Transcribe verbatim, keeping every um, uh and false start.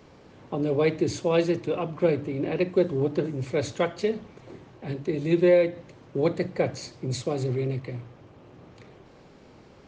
on the way to Schweizer to upgrade the inadequate water infrastructure and to alleviate water cuts in Schweizer-Reneke.